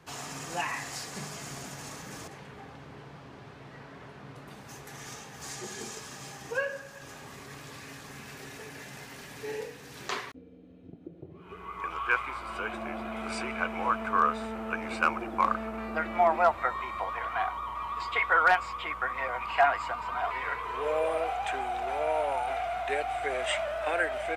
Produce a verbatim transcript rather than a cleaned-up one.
that. In the fifties and sixties, the sea had more tourists than Yosemite Park. There's more welfare people here now. It's cheaper, rent's cheaper here in County Cincinnati. Wall to wall, dead fish, one hundred fifty